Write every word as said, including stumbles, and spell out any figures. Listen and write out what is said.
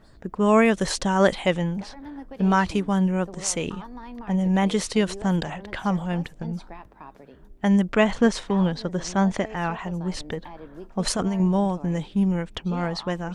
the glory of the starlit heavens, the mighty wonder of the sea, and the majesty of thunder had come home to them, and the breathless fullness of the sunset hour had whispered of something more than the humour of tomorrow's weather.